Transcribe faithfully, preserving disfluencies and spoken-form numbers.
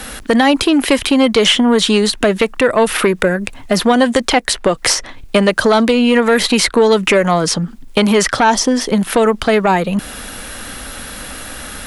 The nineteen fifteen edition was used by Victor O. Freeburg as one of the textbooks in the Columbia University School of Journalism in his classes in photoplay writing.